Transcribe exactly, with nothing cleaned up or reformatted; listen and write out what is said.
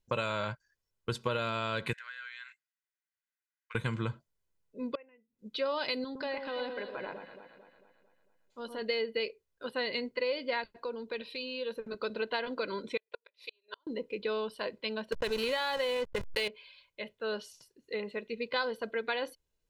para, pues para que te vaya bien, por ejemplo? Bueno, yo eh, nunca he dejado de preparar. O sea, desde, o sea, entré ya con un perfil, o sea, me contrataron con un cierto perfil, ¿no? De que yo, o sea, tengo estas habilidades, este, estos eh, certificados, esta preparación.